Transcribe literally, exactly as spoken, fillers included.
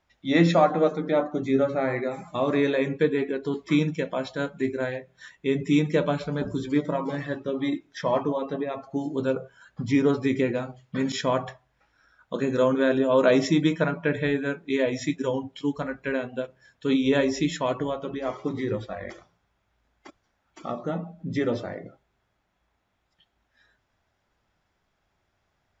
ये शॉर्ट वक्र पे आपको जीरो सा आएगा, और ये लाइन पे देखा तो तीन कैपेसिटर दिख रहा है, इन तीन कैपेसिटर में कुछ भी प्रॉब्लम है तो भी शॉर्ट हुआ तभी आपको उधर जीरो दिखेगा, mean short. Okay, ground value, और आईसी भी कनेक्टेड है इधर, ये आईसी ग्राउंड थ्रू कनेक्टेड है अंदर, तो ये आईसी शॉर्ट हुआ तभी आपको जीरो सा आएगा, आपका जीरो सा आएगा।